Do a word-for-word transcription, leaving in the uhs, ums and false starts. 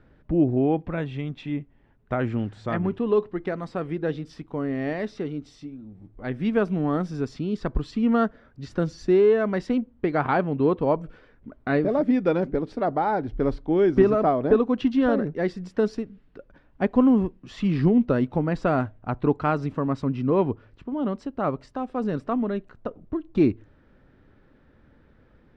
empurrou pra gente tá junto, sabe? É muito louco, porque a nossa vida a gente se conhece, a gente se... aí vive as nuances assim, se aproxima, distancia, mas sem pegar raiva um do outro, óbvio. Aí, pela vida, né? Pelos trabalhos, pelas coisas pela, e tal, né? Pelo cotidiano. É. E aí se distancia... Aí quando se junta e começa a, a trocar as informações de novo, tipo, mano, onde você tava? O que você tava fazendo? Você tava morando... Por quê?